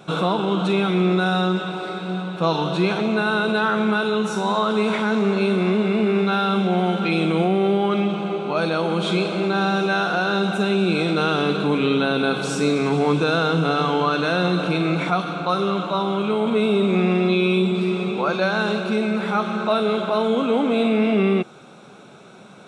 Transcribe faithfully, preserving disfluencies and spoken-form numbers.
فارجعنا فارجعنا نعمل صالحا إنا موقنون ولو شئنا لآتينا كل نفس هداها ولكن حق القول مني ولكن حق القول مني